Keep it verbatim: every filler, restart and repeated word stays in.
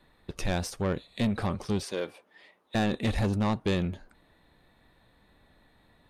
The tests were inconclusive, and it has not been